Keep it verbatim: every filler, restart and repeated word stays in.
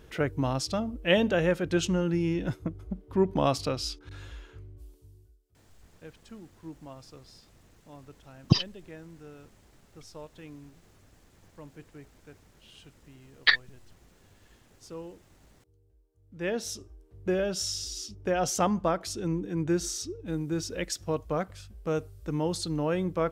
track master, and I have additionally group masters. I have two group masters all the time, and again the the sorting from Bitwig that should be avoided. So there's there's there are some bugs in in this in this export bug, but the most annoying bug